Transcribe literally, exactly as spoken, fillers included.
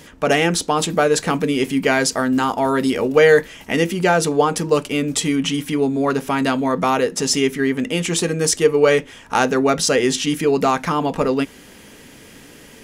But I am sponsored by this company if you guys are not already aware. And if you guys want to look into G Fuel more to find out more about it, to see if you're even interested in this giveaway, uh, their website is g fuel dot com. I'll put a link